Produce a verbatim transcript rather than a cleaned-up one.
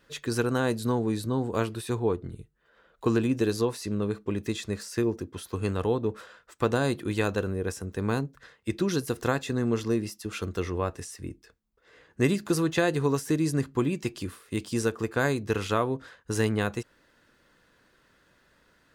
зринають знову і знову аж до сьогодні, коли лідери зовсім нових політичних сил типу «Слуги народу» впадають у ядерний ресентимент і тужать за втраченою можливістю шантажувати світ. Нерідко звучать голоси різних політиків, які закликають державу зайнятися